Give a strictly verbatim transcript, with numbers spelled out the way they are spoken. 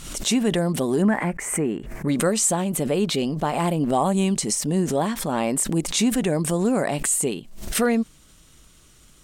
Juvederm Voluma X C. Reverse signs of aging by adding volume to smooth laugh lines with Juvederm Volure X C. For